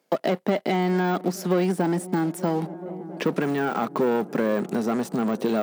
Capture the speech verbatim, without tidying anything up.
é pé en u svojich zamestnancov. Čo pre mňa ako pre zamestnávateľa